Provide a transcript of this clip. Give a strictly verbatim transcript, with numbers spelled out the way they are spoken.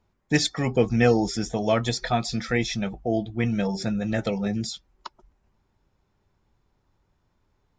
This group of mills is the largest concentration of old windmills in the Netherlands.